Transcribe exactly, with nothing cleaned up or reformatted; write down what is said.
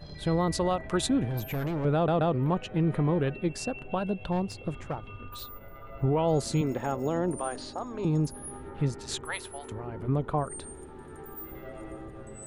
Sir Launcelot pursued his journey without much incommoded except by the taunts of travelers, who all seemed to have learned by some means his disgraceful drive in the cart.